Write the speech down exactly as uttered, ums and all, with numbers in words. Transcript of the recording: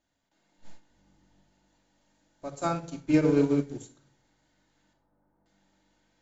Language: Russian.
пацанки первый выпуск